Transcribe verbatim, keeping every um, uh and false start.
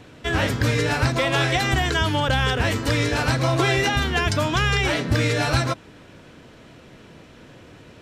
Ay, cuídala, que la quiere enamorar. Ay, cuídala, cuídala, comay. Ay, cuídala.